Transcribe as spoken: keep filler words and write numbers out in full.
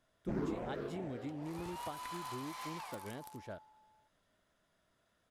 तुमची आज्जी म्हजी निमणी पांचवी धूव पूण सगळ्यांत हुशार.